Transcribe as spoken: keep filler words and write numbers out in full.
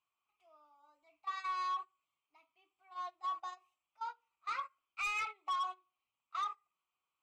all the time. The people on the bus go up and down, up